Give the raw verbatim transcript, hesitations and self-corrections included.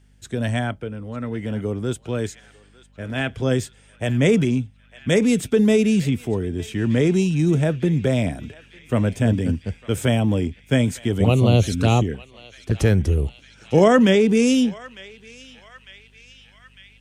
it's going to happen, and when are we going to go to this place and that place? And maybe, maybe it's been made easy for you this year. Maybe you have been banned from attending the family Thanksgiving One function last stop this year. To tend to. Or maybe...